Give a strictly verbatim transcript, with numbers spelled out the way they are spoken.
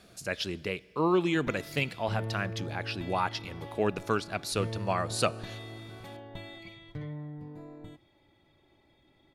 It's actually a day earlier, but I think I'll have time to actually watch and record the first episode tomorrow. So